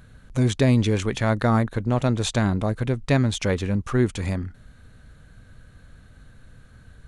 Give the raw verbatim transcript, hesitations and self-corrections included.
Those dangers which our guide could not understand I could have demonstrated and proved to him.